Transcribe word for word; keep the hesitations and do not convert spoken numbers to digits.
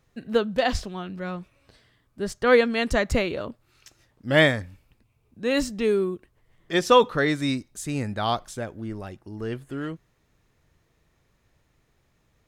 the best one, bro. The story of Manti Te'o. Man. This dude. It's so crazy seeing docs that we like live through.